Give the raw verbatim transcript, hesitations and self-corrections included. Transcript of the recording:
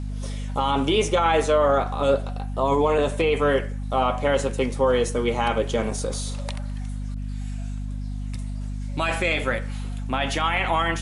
Um, these guys are, uh, are one of the favorite uh, pairs of Tinctorius that we have at Genesis. My favorite, my giant orange